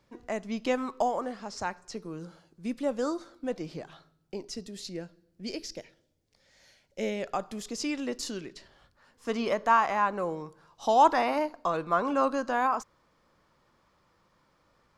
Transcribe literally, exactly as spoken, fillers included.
At vi gennem årene har sagt til Gud, vi bliver ved med det her, indtil du siger, vi ikke skal. Øh, og du skal sige det lidt tydeligt, fordi at der er nogle hårde dage og mange lukkede døre.